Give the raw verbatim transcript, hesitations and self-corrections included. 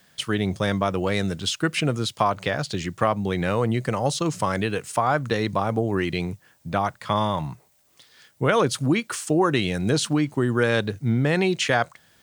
reading plan, by the way, in the description of this podcast, as you probably know, and you can also find it at five day bible reading dot com. Well, it's week forty, and this week we read many chapters